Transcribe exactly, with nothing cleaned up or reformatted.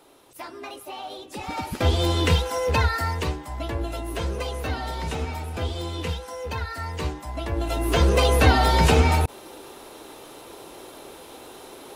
Somebody say just ding ding dong, ring a ding ding they say just ding ding dong, ring a ding ding they say.